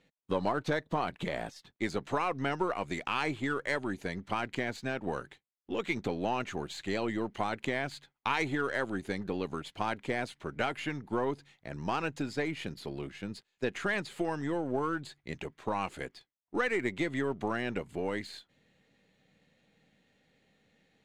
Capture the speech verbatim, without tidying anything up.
The Martech Podcast is a proud member of the I Hear Everything Podcast Network. Looking to launch or scale your podcast? I Hear Everything delivers podcast production, growth, and monetization solutions that transform your words into profit. Ready to give your brand a voice?